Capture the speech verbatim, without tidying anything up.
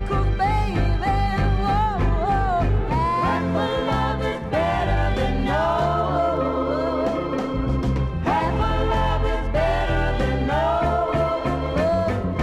'Cause baby, whoa, whoa, half a love is better than no. Half a love is better than no.